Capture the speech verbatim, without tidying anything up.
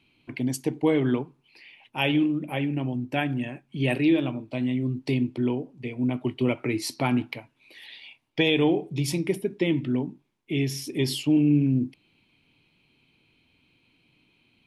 porque en este pueblo hay, un, hay una montaña y arriba de la montaña hay un templo de una cultura prehispánica. Pero dicen que este templo es, es un